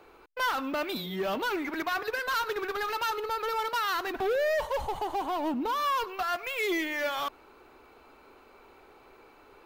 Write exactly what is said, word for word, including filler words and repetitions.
Mamma mia! Oh, mamma mia!